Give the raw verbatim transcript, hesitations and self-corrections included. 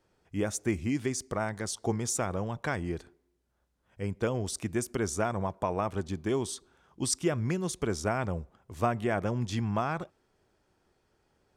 e as terríveis pragas começarão a cair. Então os que desprezaram a palavra de Deus, os que a menosprezaram, vaguearão de mar